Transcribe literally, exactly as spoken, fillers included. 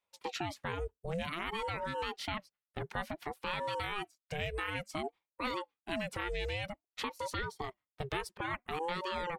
It's the truth, bro. When you add in their homemade chips, they're perfect for family nights, date nights, and really, anytime you need chips to salsa. The best part, I know the owner